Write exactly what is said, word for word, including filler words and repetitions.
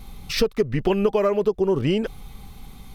ভবিষ্যৎকে বিপন্ন করার মতো কোনো ঋণ